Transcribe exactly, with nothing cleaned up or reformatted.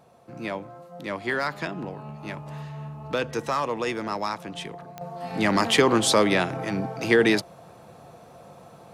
You know, you know, here I come, Lord, you know. But the thought of leaving my wife and children, you know, my children so young, and here it is.